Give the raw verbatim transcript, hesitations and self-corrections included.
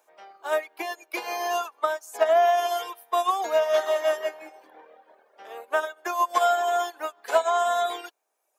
I can give myself away, and I'm the one who calls.